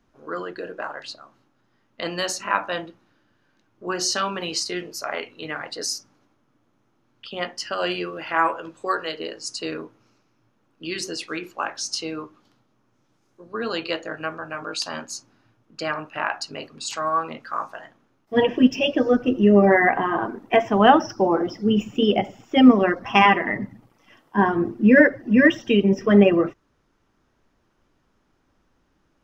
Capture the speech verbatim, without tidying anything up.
really good about herself. And this happened with so many students. I, you know, I just can't tell you how important it is to use this reflex to really get their number number sense down pat to make them strong and confident. And if we take a look at your um, S O L scores, we see a similar pattern. Um, your, your students, when they were